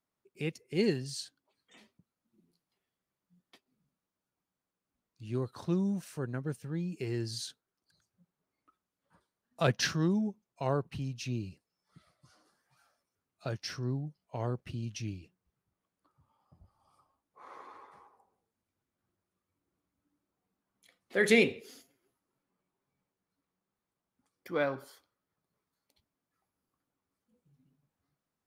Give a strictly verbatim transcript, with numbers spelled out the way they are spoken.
it is your clue for number three is a true R P G. A true R P G. thirteen. twelve.